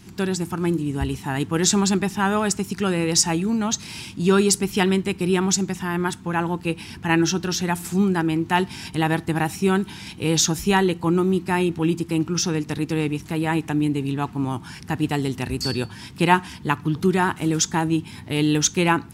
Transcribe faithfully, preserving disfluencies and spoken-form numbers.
de forma individualizada, y por eso hemos empezado este ciclo de desayunos, y hoy especialmente queríamos empezar además por algo que para nosotros era fundamental en la vertebración eh, social, económica y política incluso del territorio de Vizcaya y también de Bilbao como capital del territorio, que era la cultura, el euskadi, el euskera